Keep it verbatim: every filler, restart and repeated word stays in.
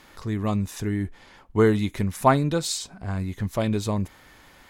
run through where you can find us. Uh, you can find us on